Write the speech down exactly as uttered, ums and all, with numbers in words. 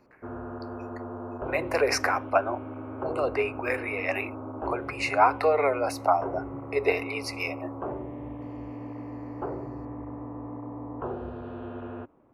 Mentre scappano, uno dei guerrieri colpisce Hathor alla spalla ed egli sviene.